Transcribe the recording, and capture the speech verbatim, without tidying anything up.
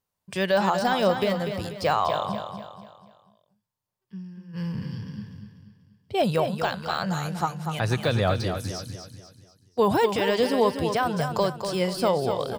觉得好像有变得比较，嗯，变勇敢嘛？哪一方面？还是更了解自己？我会觉得就是我比较能够接受我